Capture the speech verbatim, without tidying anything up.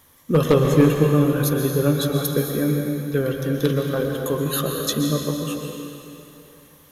Los reducidos pobladores del litoral se abastecían de vertientes locales: Cobija, Chimba, Papo Sur.